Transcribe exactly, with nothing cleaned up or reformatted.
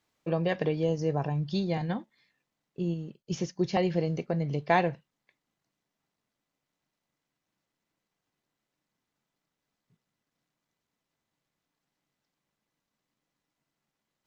Colombia, pero ella es de Barranquilla, ¿no? Y, y se escucha diferente con el de Carol.